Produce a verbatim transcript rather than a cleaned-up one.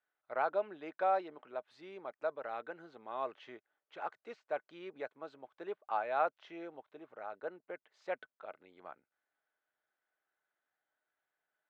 راگم لیکا، ییٚمیُک لفظی مطلب راگن ہٕنٛز مال چھِ، چھِ اکھ تژھ ترکیب یتھ منٛز مختلف آیات چھِ مختلف راگن پٮ۪ٹھ سیٹ کرنہٕ یِوان۔